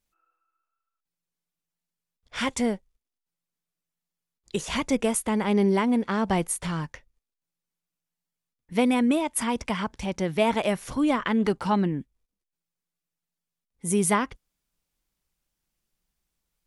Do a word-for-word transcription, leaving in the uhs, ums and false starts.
Hatte. Ich hatte gestern einen langen Arbeitstag. Wenn er mehr Zeit gehabt hätte, wäre er früher angekommen. Sie sagt,